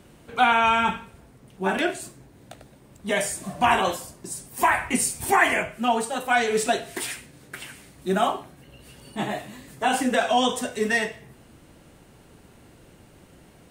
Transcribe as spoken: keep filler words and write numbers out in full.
Uh, warriors? Yes, battles. It's fire. It's fire. No, it's not fire. It's like, you know. That's in the old in the